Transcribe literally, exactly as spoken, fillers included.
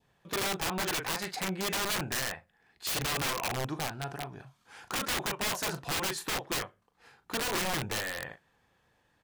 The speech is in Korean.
들은 단무지를 다시 챙기려는데 집어넣을 엄두가 안 나더라고요. 그렇다고 그걸 박스에서 버릴 수도 없고요. 그러고 있는데